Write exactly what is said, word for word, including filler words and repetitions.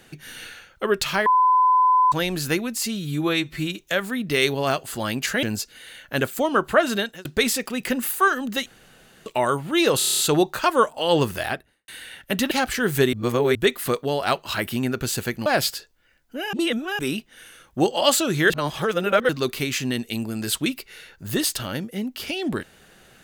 A retired claims they would see U A P every day while out flying trains, and a former president has basically confirmed that are real. So we'll cover all of that, and did capture a video of a Bigfoot while out hiking in the Pacific Northwest. Maybe. We'll also hear how Harlan at a location in England this week, this time in Cambridge.